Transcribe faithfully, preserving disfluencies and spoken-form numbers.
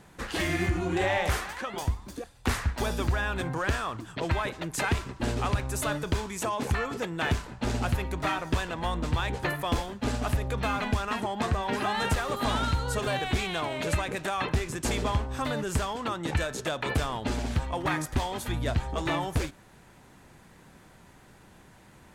Cutie, come on. Whether round and brown or white and tight, I like to slap the booties all through the night. I think about them when I'm on the microphone. I think about them when I'm home alone on the telephone. So let it be known, just like a dog digs a T-bone, I'm in the zone on your Dutch double dome. I wax poems for ya, alone for ya.